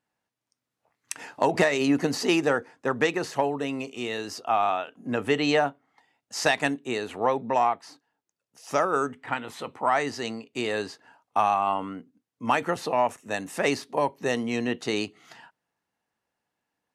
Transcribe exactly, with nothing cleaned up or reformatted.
Okay, you can see their, their biggest holding is uh, NVIDIA. Second is Roblox. Third, kind of surprising, is um, Microsoft, then Facebook, then Unity.